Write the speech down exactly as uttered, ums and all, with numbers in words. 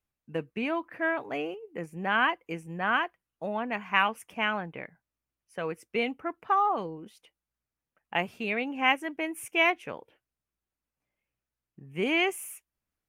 The bill currently does not is not on a House calendar. So it's been proposed. A hearing hasn't been scheduled. This